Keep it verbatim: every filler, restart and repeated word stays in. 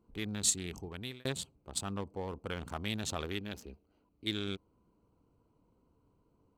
kidneys y juveniles, pasando por prebenjamines, alevines, es decir, y